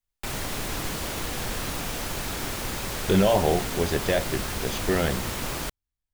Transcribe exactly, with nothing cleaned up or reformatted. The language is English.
The novel was adapted for screen.